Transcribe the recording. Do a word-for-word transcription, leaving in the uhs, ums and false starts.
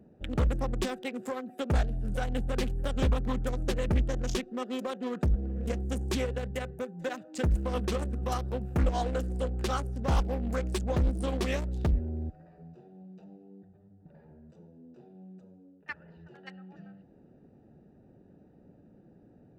Leute vor beschäftigen Frontman. Sein ist da nichts darüber gut, außer der Mieter, das schickt mal rüber, Dude. Jetzt ist jeder, der bewertet, verwirrt. Warum Flawless so krass, warum Rick's One so weird?